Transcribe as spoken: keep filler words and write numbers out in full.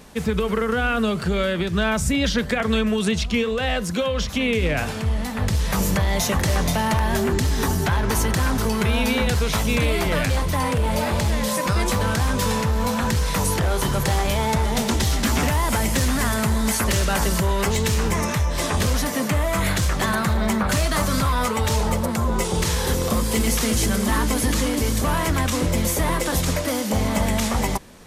Добрий ранок від нас і шикарної музички Let's Go-шки! Знаєш, як треба, барви світанку. Привітушки! Ночі до ранку, сльози ковтаєш. Треба йти нам, стрибати вгору. Дружити де там, кидай ту нору. Оптимістично на позитиві, твоє майбутнє все в перспективі.